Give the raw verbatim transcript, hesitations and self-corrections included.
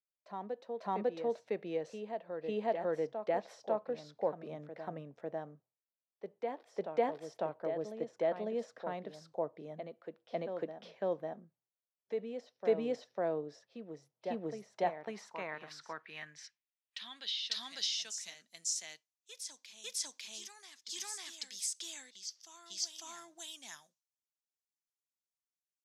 Tomba told, Tomba Phibius, told Phibius he had heard a, he had heard a Death Stalker scorpion coming for them. The Death Stalker, the Death Stalker was the deadliest kind of scorpion, and it could kill, and it could them. kill them. Phibius froze. Phibius froze. He was deathly, he was deathly scared, scared of scorpions. Tomba shook, Tomba him, shook and him and said, "It's okay. It's okay. You don't have to. You be don't scared. have to be scared. He's far He's away. He's far now. away now."